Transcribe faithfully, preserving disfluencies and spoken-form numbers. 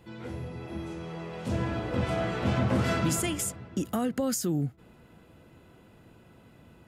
Vi ses i Aalborg Zoo.